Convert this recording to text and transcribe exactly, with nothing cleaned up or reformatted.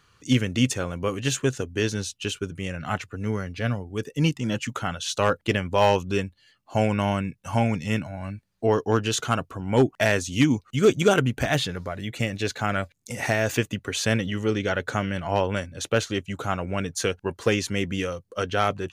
even detailing, but just with a business, just with being an entrepreneur in general, with anything that you kind of start, get involved in, hone on, hone in on, or or just kind of promote as you, you, you got to be passionate about it. You can't just kind of have fifty percent. You really got to come in all in, especially if you kind of wanted to replace maybe a, a job that